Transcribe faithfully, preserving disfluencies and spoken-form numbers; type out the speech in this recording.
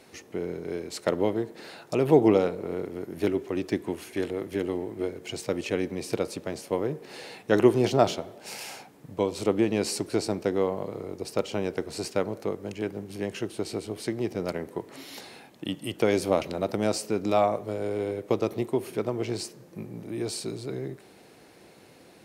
skarbowych, ale w ogóle wielu polityków, wielu, wielu przedstawicieli administracji państwowej, jak również nasza. Bo zrobienie z sukcesem tego, dostarczenie tego systemu to będzie jednym z większych sukcesów Sygnity na rynku. I, I to jest ważne. Natomiast dla podatników wiadomo, że jest, jest